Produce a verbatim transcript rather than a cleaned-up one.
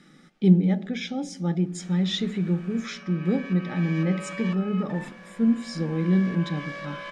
Im Erdgeschoss war die zweischiffige Hofstube mit einem Netzgewölbe auf fünf Säulen untergebracht.